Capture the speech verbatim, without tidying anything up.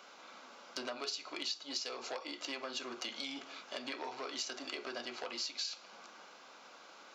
The number sequence is T seven four eight three one zero T E, and date of birth is thirteenth April nineteen forty-six.